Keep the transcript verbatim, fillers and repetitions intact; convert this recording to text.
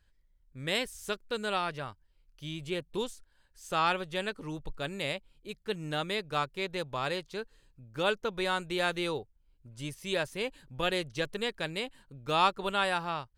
में सख्त नराज आं की जे तुस सार्वजनक रूप कन्नै इक नमें गाह्कै दे बारे च गलत ब्यान देआ दे ओ जिस्सी असें बड़े जतनें कन्नै गाह्क बनाया हा।